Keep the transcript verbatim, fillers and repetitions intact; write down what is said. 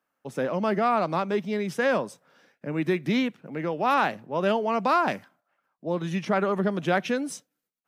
We'll say, oh my God, I'm not making any sales. And we dig deep and we go, why? Well, they don't want to buy. Well, did you try to overcome objections?